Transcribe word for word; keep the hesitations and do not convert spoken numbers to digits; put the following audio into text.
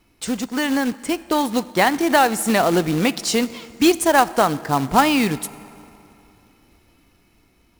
Çocuklarının tek dozluk gen tedavisini alabilmek için bir taraftan kampanya yürütüp